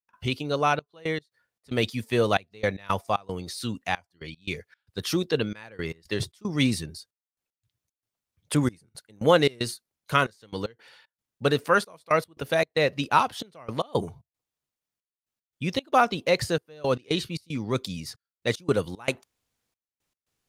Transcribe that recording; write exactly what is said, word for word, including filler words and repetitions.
picking a lot of players to make you feel like they are now following suit after a year. The truth of the matter is there's two reasons. Two reasons. And one is kind of similar. But it first off starts with the fact that the options are low. You think about the X F L or the H B C U rookies that you would have liked